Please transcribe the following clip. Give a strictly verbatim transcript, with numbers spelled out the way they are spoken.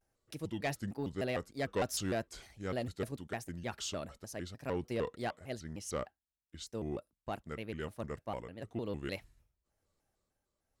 FutCastin kuuntelijat ja katsojat, jälleen FutCastin jaksoon. Tässä Isa Krautio ja Helsingissä istuu partneri Vilja von der Palmen. Mitä kuuluu, Vili?